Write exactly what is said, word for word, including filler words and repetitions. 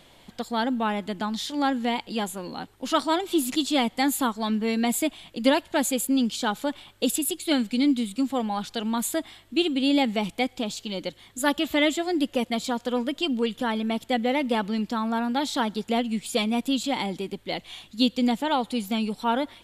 yapdıqları barədə danışırlar və yazırlar. Uşaqların fiziki cəhətdən sağlam böyüməsi, idrak prosesinin inkişafı, estetik zövqünün düzgün formalaşdırılması bir-biri ilə vəhdət təşkil edir. Zakir Fərəcovun diqqətinə çatdırıldı ki, bu ilki ali məktəblərə qəbul imtahanlarında şagirdlər yüksək nəticə əldə ediblər. yeddi nəfər altı yüzdən yuxarı